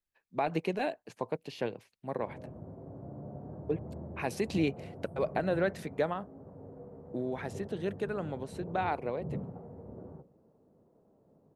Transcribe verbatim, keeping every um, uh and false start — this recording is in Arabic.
بعد كده فقدت الشغف مرة واحدة. قُلت حسّيت ليه؟ طب أنا دلوقتي في الجامعة، وحسّيت غير كده لمّا بصّيت بقى على الرواتب